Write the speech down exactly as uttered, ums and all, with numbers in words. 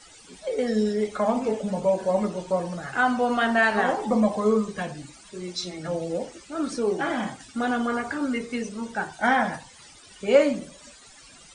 Eh, quand on come about for me before me. Ambo mandala. Oh, Bamako yolu tabi. Oh, I'm so. Ah, mana mana come the Facebook. Ah, hey.